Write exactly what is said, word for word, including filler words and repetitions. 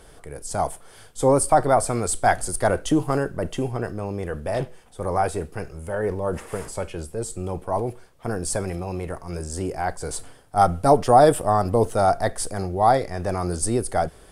itself. So let's talk about some of the specs. It's got a two hundred by two hundred millimeter bed, so it allows you to print very large print such as this, no problem. one hundred seventy millimeter on the Z axis. Uh, belt drive on both uh, X and Y, and then on the Z it's got